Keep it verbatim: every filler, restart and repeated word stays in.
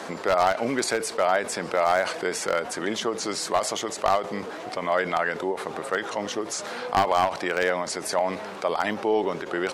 umgesetzt bereits im Bereich des äh, Zivilschutzes, Wasserschutzbauten, der neuen Agentur für Bevölkerungsschutz, aber auch die Reorganisation der Leinburg und die Bewirtschaftung